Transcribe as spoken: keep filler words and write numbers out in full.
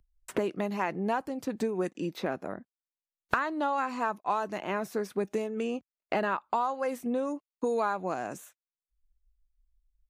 statement had nothing to do with each other. I know I have all the answers within me, and I always knew who I was.